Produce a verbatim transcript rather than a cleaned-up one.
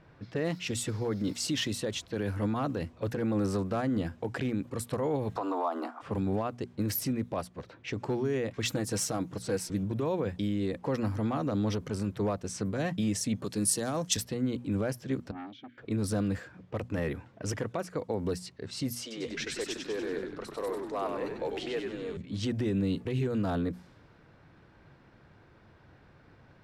Те, що сьогодні всі шістдесят чотири громади отримали завдання, окрім просторового планування, формувати інвестиційний паспорт. Що коли почнеться сам процес відбудови, і кожна громада може презентувати себе і свій потенціал в частині інвесторів та наших іноземних партнерів. Закарпатська область всі ці шістдесят чотири просторові плани об'єднує в єдиний регіональний